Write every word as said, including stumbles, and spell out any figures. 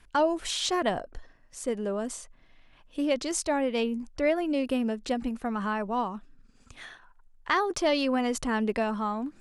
"Oh, shut up," said Louis. He had just started a thrilling new game of jumping from a high wall. "I'll tell you when it's time to go home,"